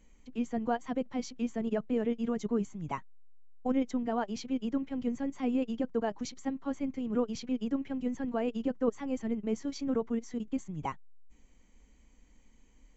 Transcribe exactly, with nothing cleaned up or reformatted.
일 선과 사백팔십일 선이 역배열을 이루어주고 있습니다. 오늘 종가와 이십 일 이동평균선 사이의 이격도가 구십삼 퍼센트이므로 이십 일 이동평균선과의 이격도 상에서는 매수 신호로 볼 수 있겠습니다.